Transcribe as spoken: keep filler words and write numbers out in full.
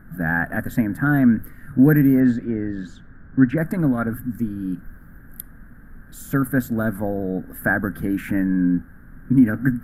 that at the same time, what it is is rejecting a lot of the surface level fabrication, you know,